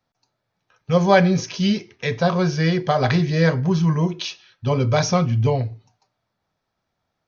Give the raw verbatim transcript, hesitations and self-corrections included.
Novoanninski est arrosée par la rivière Buzuluk dans le bassin du Don.